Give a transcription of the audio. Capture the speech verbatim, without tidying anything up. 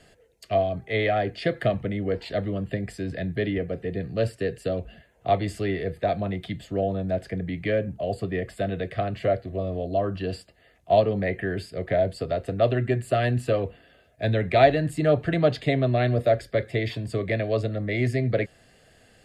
um, A I chip company, which everyone thinks is NVIDIA, but they didn't list it. So obviously, if that money keeps rolling in, that's going to be good. Also, they extended a contract with one of the largest automakers. Okay, so that's another good sign. So, and their guidance, you know, pretty much came in line with expectations. So again, it wasn't amazing, but it